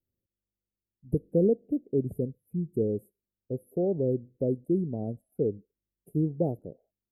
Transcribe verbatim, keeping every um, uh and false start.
The collected edition features a foreword by Gaiman's friend Clive Barker.